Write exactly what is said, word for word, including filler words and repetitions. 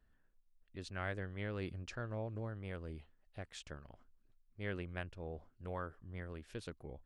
is neither merely internal nor merely external, merely mental nor merely physical.